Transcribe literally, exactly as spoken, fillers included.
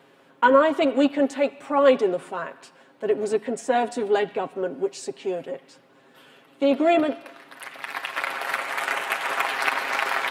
And I think we can take pride in the fact that it was a Conservative-led government which secured it. The agreement